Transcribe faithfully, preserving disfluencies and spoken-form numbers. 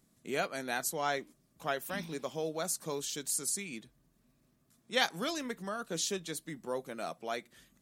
Yep, and that's why, quite frankly, the whole West Coast should secede. Yeah, really, McMurica should just be broken up. Like,